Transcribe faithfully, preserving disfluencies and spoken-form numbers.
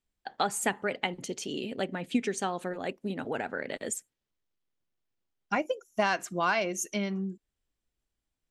a separate entity, like my future self or like, you know, whatever it is. I think that's wise in